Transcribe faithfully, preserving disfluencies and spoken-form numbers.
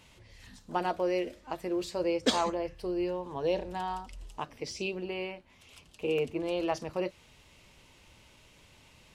van a poder hacer uso de esta aula de estudio moderna, accesible, que tiene las mejores